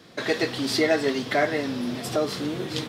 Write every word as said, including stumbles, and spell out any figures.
¿A qué te quisieras dedicar en Estados Unidos?